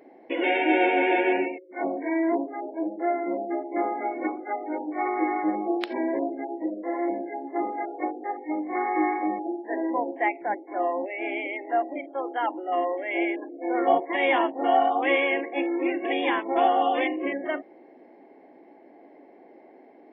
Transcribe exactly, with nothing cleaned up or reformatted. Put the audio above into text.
Smokestacks are showing, the whistles are blowing, the ropes they are blowing. Excuse me, I'm going to the